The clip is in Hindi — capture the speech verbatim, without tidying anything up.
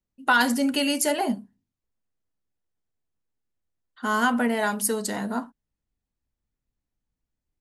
पांच दिन के लिए चले। हाँ बड़े आराम से हो जाएगा।